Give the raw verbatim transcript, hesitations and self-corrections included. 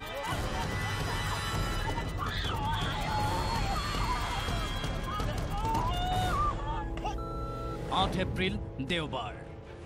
आठ अप्रिल देवबार।